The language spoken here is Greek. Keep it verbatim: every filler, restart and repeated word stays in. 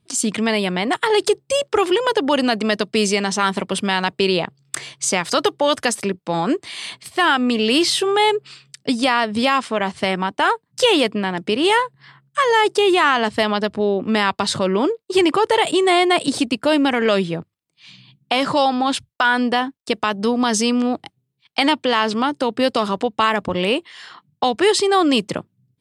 συγκεκριμένα για μένα, αλλά και τι προβλήματα μπορεί να αντιμετωπίζει ένας άνθρωπος με αναπηρία. Σε αυτό το podcast λοιπόν θα μιλήσουμε για διάφορα θέματα και για την αναπηρία, αλλά και για άλλα θέματα που με απασχολούν. Γενικότερα είναι ένα ηχητικό ημερολόγιο. Έχω όμως πάντα και παντού μαζί μου ένα πλάσμα το οποίο το αγαπώ πάρα πολύ, ο οποίος είναι ο Νίτρο.